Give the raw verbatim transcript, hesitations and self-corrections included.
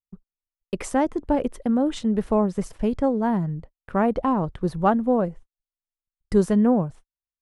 excited by its emotion before this fatal land, cried out with one voice, "To the north!"